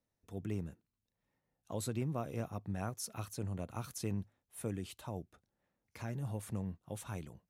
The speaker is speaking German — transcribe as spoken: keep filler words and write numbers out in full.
Probleme. Außerdem war er ab März achtzehnhundertachtzehn völlig taub. Keine Hoffnung auf Heilung.